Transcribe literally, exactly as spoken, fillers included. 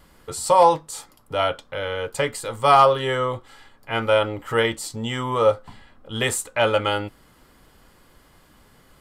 salt that uh, takes a value and then creates new uh, list element.